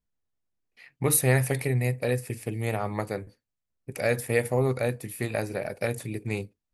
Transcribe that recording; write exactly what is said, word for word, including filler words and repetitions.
بص، هي انا فاكر ان هي اتقالت في الفيلمين عامه. اتقالت في هي فوضى، واتقالت في الفيل الازرق، اتقالت في الاتنين.